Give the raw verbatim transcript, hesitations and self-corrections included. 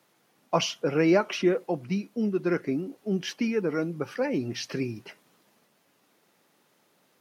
As reaksje op dy ûnderdrukking ûntstie der in befrijingsstriid.